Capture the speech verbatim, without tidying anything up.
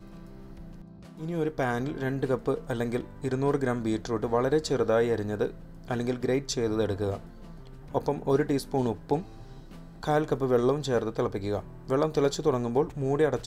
ഇനി ഒരു പാനിൽ രണ്ട് കപ്പ് അല്ലെങ്കിൽ ഇരുന്നൂറ് ഗ്രാം ബീറ്റ്റൂട്ട് വളരെ ചെറുതായി അരിഞ്ഞത് അല്ലെങ്കിൽ ഗ്രേറ്റ് ചെയ്തത് എടുക്കുക. ഒപ്പം ഒരു ടീസ്പൂൺ ഉപ്പും കാൽ കപ്പ് വെള്ളവും ചേർത്ത് തിളപ്പിക്കുക. വെള്ളം തിളച്ചു തുടങ്ങുമ്പോൾ മൂടി അടച്ച്